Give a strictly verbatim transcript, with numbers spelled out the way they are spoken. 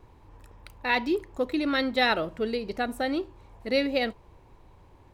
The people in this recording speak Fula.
adi ko Kilimanjaro to leydi Tanzanie rewi hen